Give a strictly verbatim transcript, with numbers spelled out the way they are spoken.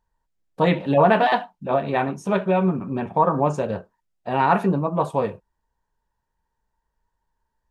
طيب لو انا بقى، لو يعني سيبك بقى من من حوار الموزع ده، انا عارف ان المبلغ صغير.